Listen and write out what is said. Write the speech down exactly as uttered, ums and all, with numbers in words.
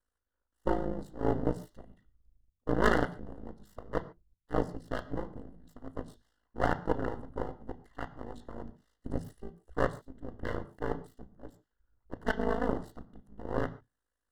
Phones were necessary. The word afternoon was discovered as he sat looking in his office, wrapped around the gold of a cap on his head, and his feet thrust into a pair of gold slippers. A penny oil stopped at the door.